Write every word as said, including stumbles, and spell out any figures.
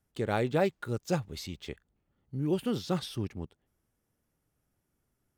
کرایہ جاے کۭژاہ وسیع چھےٚ! مےٚ اوس نہٕ زانٛہہ سوچمت۔